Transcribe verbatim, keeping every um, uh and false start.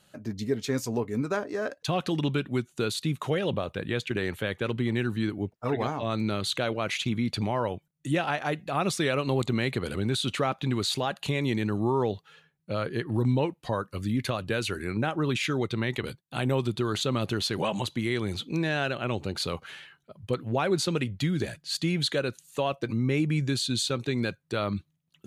Did you get a chance to look into that yet? Talked a little bit with uh, Steve Quayle about that yesterday. In fact, that'll be an interview that we'll put oh, wow. on uh, Skywatch T V tomorrow. Yeah, I, I honestly, I don't know what to make of it. I mean, this was dropped into a slot canyon in a rural, uh, remote part of the Utah desert, and I'm not really sure what to make of it. I know that there are some out there who say, well, it must be aliens. Nah, I don't, I don't think so. But why would somebody do that? Steve's got a thought that maybe this is something that um,